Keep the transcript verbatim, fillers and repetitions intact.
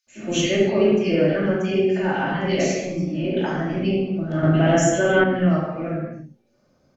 Twifuje ko bitewe n'amateka ahari ashingiye ahanini ku ntambara z'abami n'abakoloni